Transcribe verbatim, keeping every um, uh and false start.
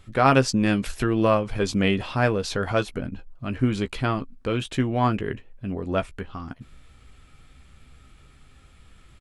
goddess nymph through love has made Hylas her husband, on whose account those two wandered and were left behind.